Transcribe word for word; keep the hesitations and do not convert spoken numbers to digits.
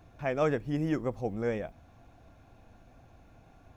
ใครนอกจากพี่ที่อยู่กับผมเลยอ่ะ